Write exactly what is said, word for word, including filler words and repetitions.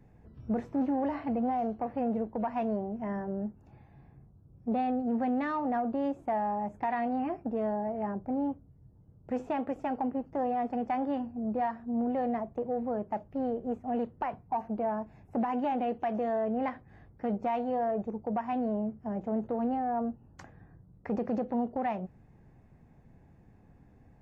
bersetujulah dengan Profesor Jurukubahan ni. Um, then even now, nowadays, uh, sekarang ni uh, dia uh, apa ni, perisian-perisian komputer yang canggih-canggih dah mula nak take over, tapi it's only part of the, sebahagian daripada ni lah kerjaya jurukubahan ni. Uh, contohnya kerja-kerja pengukuran.